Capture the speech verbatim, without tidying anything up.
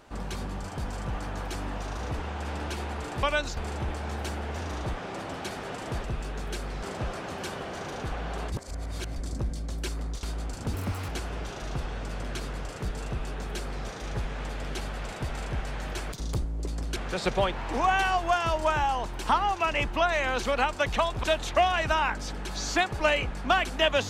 Buttons. Disappoint. Well, well, well. How many players would have the confidence to try that? Simply magnificent.